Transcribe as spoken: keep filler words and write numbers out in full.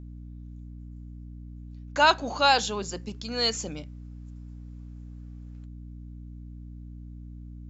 Как ухаживать за пекинесами?